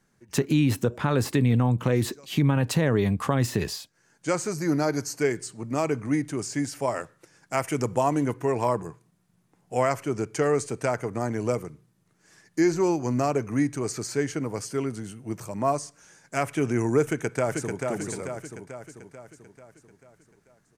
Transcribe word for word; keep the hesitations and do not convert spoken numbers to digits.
to ease the Palestinian enclave's humanitarian crisis. Just as the United States would not agree to a ceasefire after the bombing of Pearl Harbor or after the terrorist attack of nine eleven, Israel will not agree to a cessation of hostilities with Hamas after the horrific attacks of October seventh.